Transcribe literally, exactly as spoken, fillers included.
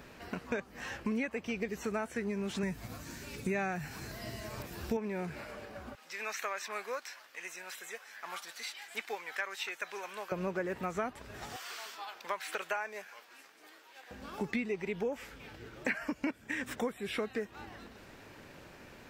Мне такие галлюцинации не нужны. Я помню девяносто восьмой год или девяносто девятый, а может две тысячи, не помню. Короче, это было много-много лет назад. В Амстердаме купили грибов в кофешопе.